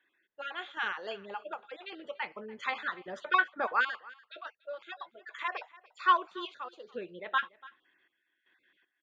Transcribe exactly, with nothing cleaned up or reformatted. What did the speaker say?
ร้านอาหารอะไรอย่างเงี้ยเราก็แบบยังไงมึงจะแต่งบนชายหาดอยู่แล้วใช่ป่ะแบบว่าก็แบบเออแค่แบบแค่แบบเช่าที่เขาเฉยๆอย่างนี้ได้ป่ะ